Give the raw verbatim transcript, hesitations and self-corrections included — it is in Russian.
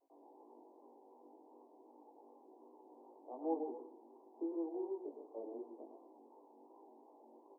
А может, ты не лучше, это